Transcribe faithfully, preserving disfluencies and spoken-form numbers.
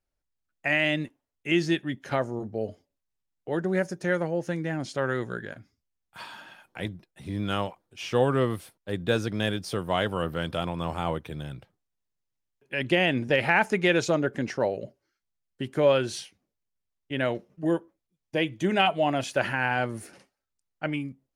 And is it recoverable, or do we have to tear the whole thing down and start over again? I, you know, short of a designated survivor event, I don't know how it can end. Again, they have to get us under control because, you know, we're, they do not want us to have, I mean,